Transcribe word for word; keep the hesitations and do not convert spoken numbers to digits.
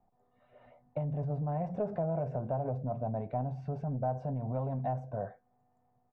Entre sus maestros cabe resaltar a los norteamericanos Susan Batson y William Esper.